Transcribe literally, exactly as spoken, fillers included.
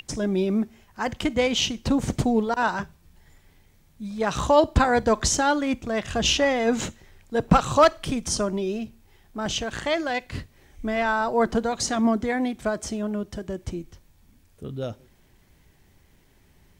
שלמים, עד כדי שיתוף פעולה, יכול פרדוקסלית לחשב לפחות קיצוני מאשר חלק מהאורתודוקסיה המודרנית והציונות הדתית. תודה.